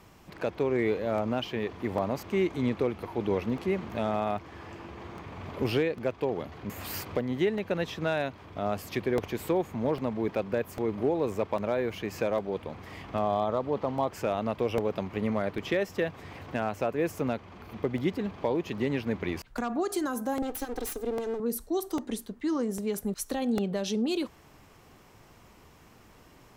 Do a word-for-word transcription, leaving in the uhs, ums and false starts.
которые наши ивановские и не только художники уже готовы. С понедельника, начиная с четырёх часов, можно будет отдать свой голос за понравившуюся работу. Работа Макса, она тоже в этом принимает участие. Соответственно, победитель получит денежный приз. К работе на здании Центра современного искусства приступила известный в стране и даже мире